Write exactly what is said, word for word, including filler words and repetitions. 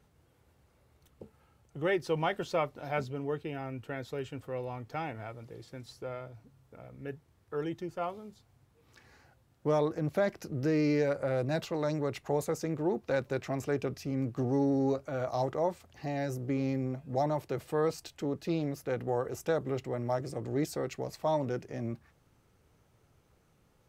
Great. So Microsoft has been working on translation for a long time, haven't they? Since the uh, mid early two thousands? Well, in fact, the uh, natural language processing group that the translator team grew uh, out of has been one of the first two teams that were established when Microsoft Research was founded in